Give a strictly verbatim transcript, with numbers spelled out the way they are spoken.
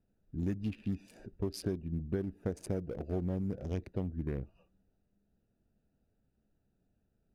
L'édifice possède une belle façade romane rectangulaire.